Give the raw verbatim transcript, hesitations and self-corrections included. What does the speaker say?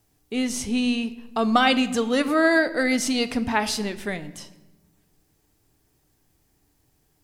Is he a mighty deliverer, or is he a compassionate friend?